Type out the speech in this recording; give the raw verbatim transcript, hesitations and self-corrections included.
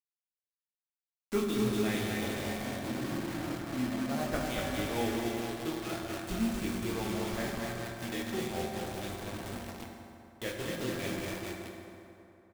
Trước tình hình này, ba trăm nghìn euro, tức là chín triệu euro một tháng, chỉ để thu hộ một nhân vật. Và tới từ ngày